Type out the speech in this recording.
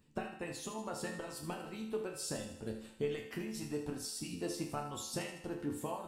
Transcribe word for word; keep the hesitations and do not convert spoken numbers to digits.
Tanta insomma sembra smarrito per sempre e le crisi depressive si fanno sempre più forti